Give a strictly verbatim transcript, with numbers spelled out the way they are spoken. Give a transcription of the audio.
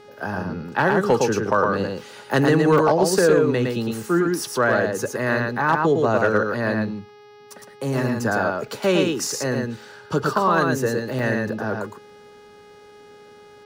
um, agriculture department. And then we're also making fruit spreads and apple butter and and uh, cakes and pecans and, and uh,